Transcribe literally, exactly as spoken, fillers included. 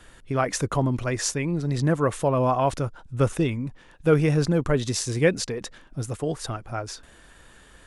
He likes the commonplace things, and is never a follower after the thing, though he has no prejudices against it, as the fourth type has.